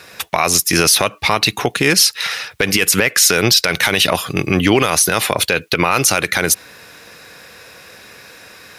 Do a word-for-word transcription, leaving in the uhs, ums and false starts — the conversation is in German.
Basis dieser Third-Party-Cookies. Wenn die jetzt weg sind, dann kann ich auch einen Jonas, ne, auf der Demand-Seite kann jetzt